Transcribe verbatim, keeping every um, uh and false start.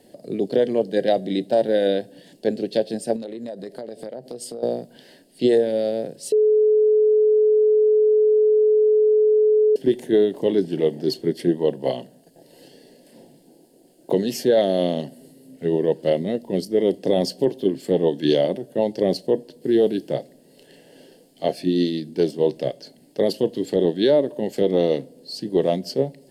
lucrărilor de reabilitare pentru ceea ce înseamnă linia de cale ferată să fie... Explic colegilor despre ce e vorba. Comisia Europeană consideră transportul feroviar ca un transport prioritar a fi dezvoltat. Transportul feroviar conferă siguranță,